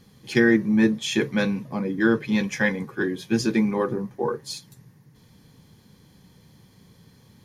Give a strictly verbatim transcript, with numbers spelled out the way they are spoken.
Carried midshipmen on a European training cruise, visiting northern ports.